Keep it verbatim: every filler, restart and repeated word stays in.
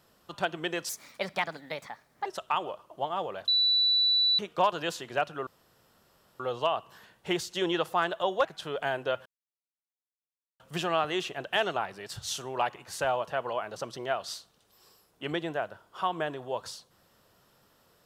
twenty minutes. It's getting later. It's an hour, one hour left. He got this exact result. He still need to find a way to and uh, visualization and analyze it through like Excel, Tableau, and something else. Imagine that. How many works?